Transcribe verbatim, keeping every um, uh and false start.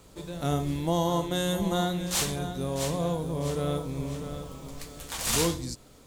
اما من که دارم بگذارم